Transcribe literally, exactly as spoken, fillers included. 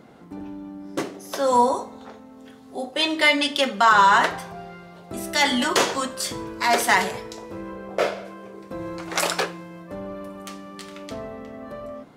So open करने के बाद इसका लुक कुछ ऐसा है।